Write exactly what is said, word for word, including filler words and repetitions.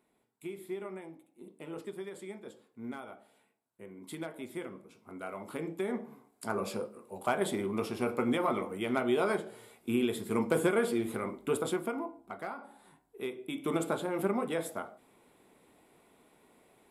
¿Qué hicieron en, en los quince días siguientes? Nada. En China, ¿qué hicieron? Pues mandaron gente a los hogares y uno se sorprendía cuando lo veía en Navidades y les hicieron P C Rs y dijeron, tú estás enfermo, acá, eh, y tú no estás enfermo, ya está.